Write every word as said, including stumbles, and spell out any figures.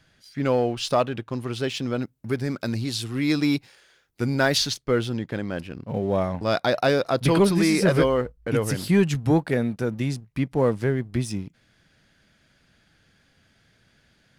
you know, started a conversation when, with him, and he's really the nicest person you can imagine. Oh wow! Like I, I, I totally adore, adore it's him. It's a huge book, and uh, these people are very busy.